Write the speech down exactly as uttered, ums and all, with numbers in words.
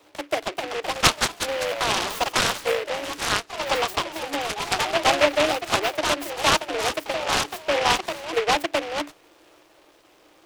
ถ้าเกิดจะมีต้องมีเอ่อสปาฟรีด้วยนะคะคนละสองชั่วโมงก็เลือกได้เลยค่ะว่าจะเป็นสครับหรือว่าจะเป็นล้างตัวหรือว่าจะเป็นนวด